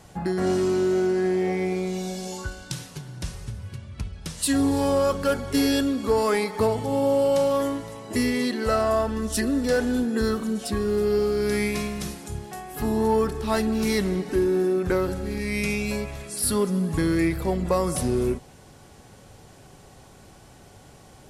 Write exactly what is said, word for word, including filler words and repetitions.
đời. Chúa cất tiếng gọi con đi làm chứng nhân nước trời. Phút thanh hiền từ đây suốt đời không bao giờ